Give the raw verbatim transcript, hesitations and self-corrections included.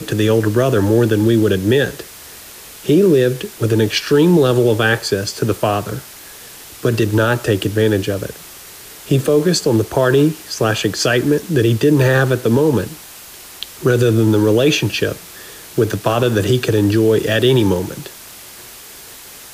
to the older brother more than we would admit. He lived with an extreme level of access to the father, but did not take advantage of it. He focused on the party slash excitement that he didn't have at the moment, rather than the relationship with the father that he could enjoy at any moment.